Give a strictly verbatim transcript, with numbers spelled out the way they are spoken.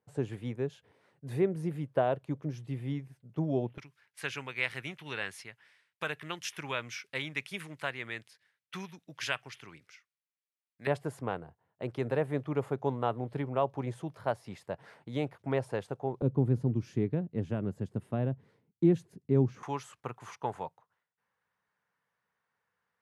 nossas vidas, devemos evitar que o que nos divide do outro seja uma guerra de intolerância, para que não destruamos, ainda que involuntariamente, tudo o que já construímos. Nesta semana, em que André Ventura foi condenado num tribunal por insulto racista e em que começa esta co- a convenção do Chega, é já na sexta-feira, este é o esforço para que vos convoco.